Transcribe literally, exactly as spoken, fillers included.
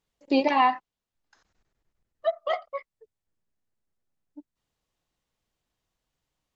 Respirar.